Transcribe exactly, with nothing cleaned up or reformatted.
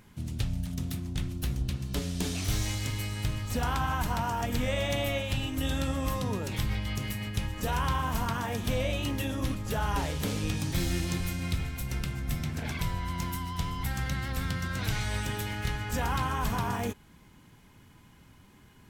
Dayenu, Dayenu, Dayenu. Die.